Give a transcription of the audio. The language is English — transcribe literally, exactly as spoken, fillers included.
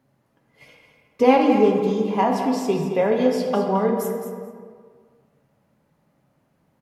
Daddy Yankee has received various awards